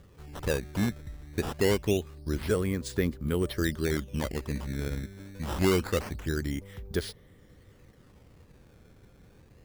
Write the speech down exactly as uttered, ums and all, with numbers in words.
The deep, historical, resilience think military-grade networking, zero trust security, dis-